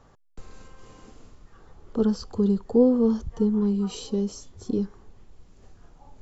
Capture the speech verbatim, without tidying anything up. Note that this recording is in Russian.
проскурякова ты мое счастье